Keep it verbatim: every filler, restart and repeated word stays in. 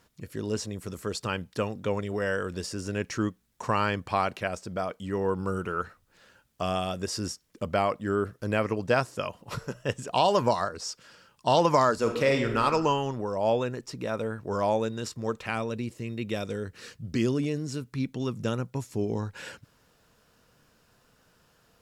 If you're listening for the first time, don't go anywhere. This isn't a true crime podcast about your murder. Uh, this is about your inevitable death, though. It's all of ours. All of ours, okay? You're not alone. We're all in it together. We're all in this mortality thing together. Billions of people have done it before.